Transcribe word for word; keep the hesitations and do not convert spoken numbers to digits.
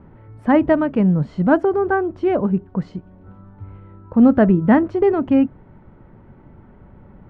埼玉県の芝園団地へお引っ越し。この度団地での経験